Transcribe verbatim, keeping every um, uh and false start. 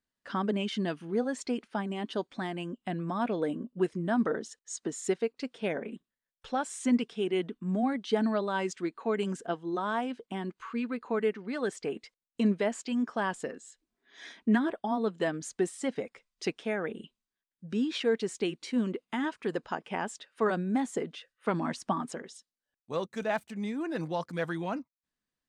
Combination of real estate financial planning and modeling with numbers specific to Carrie, plus syndicated, more generalized recordings of live and pre-recorded real estate investing classes, not all of them specific to Carrie. Be sure to stay tuned after the podcast for a message from our sponsors. Well, good afternoon and welcome, everyone.